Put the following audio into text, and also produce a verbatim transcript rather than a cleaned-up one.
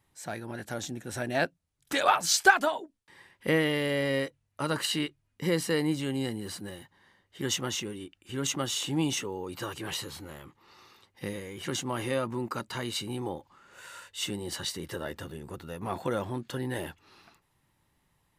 最後まで楽しんでくださいね。ではスタート。えー、私へいせいにじゅうにねんにですね、広島市より広島市民賞をいただきましてですね、えー、広島平和文化大使にも就任させていただいたということで、まあこれは本当にね